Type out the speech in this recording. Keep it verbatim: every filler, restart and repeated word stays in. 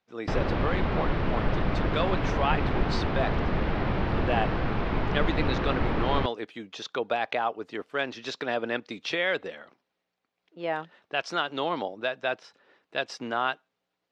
At least that's a very important point, to, to go and try to expect that everything is going to be normal if you just go back out with your friends. You're just going to have an empty chair there. Yeah. That's not normal. That that's that's not